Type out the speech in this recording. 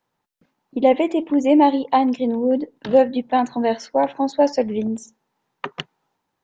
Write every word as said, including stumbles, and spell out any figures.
Il avait épousé Marie-Anne Greenwood, veuve du peintre anversois François Solvyns.